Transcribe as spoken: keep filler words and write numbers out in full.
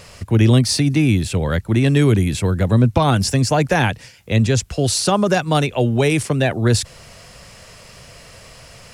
equity-linked C Ds or equity annuities or government bonds, things like that, and just pull some of that money away from that risk